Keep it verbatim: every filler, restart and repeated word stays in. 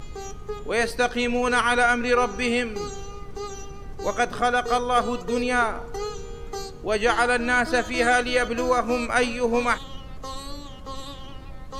ويستقيمون على أمر ربهم. وقد خلق الله الدنيا وجعل الناس فيها ليبلوهم أيهم